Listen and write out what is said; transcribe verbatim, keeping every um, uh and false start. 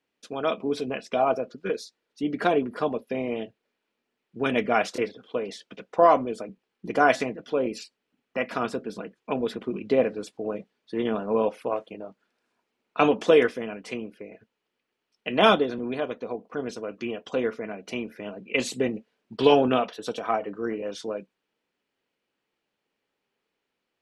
one up. Who's the next guys after this? So you kind of become a fan when a guy stays at the place. But the problem is, like, the guy staying at the place, that concept is, like, almost completely dead at this point. So you're like, well, fuck, you know. I'm a player fan, not a team fan. And nowadays, I mean, we have, like, the whole premise of, like, being a player fan, not a team fan. Like, it's been blown up to such a high degree that it's, like,